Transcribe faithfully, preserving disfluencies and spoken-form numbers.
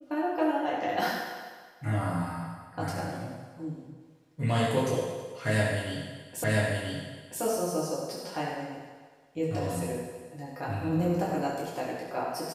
帰ろうかなみたいなああ、感じかな。うん、うまいこと早めに早めにそうそうそうそう、ちょっと早めに言ったりする。なんかもう眠たくなってきたりとか、ちょっと